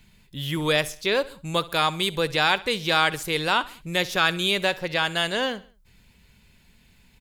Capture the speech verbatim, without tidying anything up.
US च मकामी बजार ते यार्ड सेलां नशानियें दा खजाना न।